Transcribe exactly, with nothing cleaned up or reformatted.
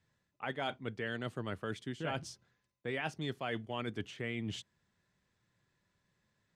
I got Moderna for my first two shots. Right. They asked me if I wanted to change